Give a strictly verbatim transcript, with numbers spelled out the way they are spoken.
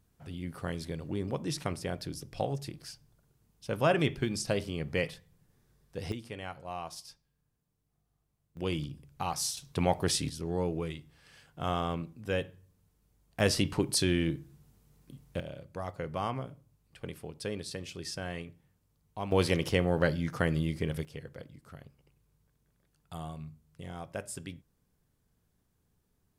the Ukraine's going to win. What this comes down to is the politics. So Vladimir Putin's taking a bet that he can outlast we, us, democracies, the royal we, um, that as he put to uh, Barack Obama in twenty fourteen, essentially saying, I'm always going to care more about Ukraine than you can ever care about Ukraine. Um, now, that's the big